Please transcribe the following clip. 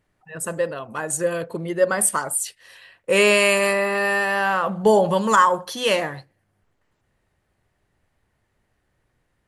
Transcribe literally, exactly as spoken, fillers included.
Não ia saber não, mas a comida é mais fácil. É, Bom, vamos lá. O que é?